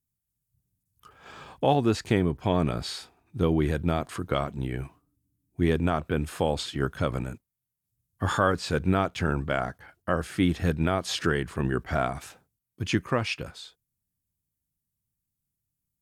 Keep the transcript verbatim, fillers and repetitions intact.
All this came upon us, though we had not forgotten you. We had not been false to your covenant. Our hearts had not turned back. Our feet had not strayed from your path, but you crushed us.